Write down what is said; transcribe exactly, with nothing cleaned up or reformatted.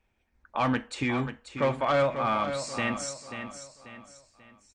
Armored two, Armored two profile, profile um, since, since, since, since.